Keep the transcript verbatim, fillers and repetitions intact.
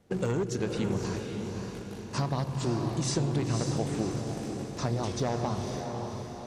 儿子的提摩太，他把主一生对他的托付，他要交棒，